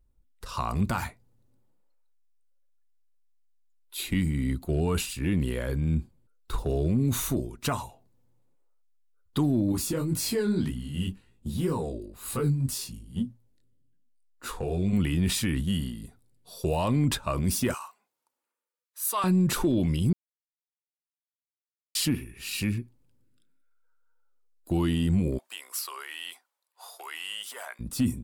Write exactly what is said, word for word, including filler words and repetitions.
唐代。去国十年同复照，渡乡千里又分歧。重临是意皇丞相，三处名誓师。归暮病随回雁尽，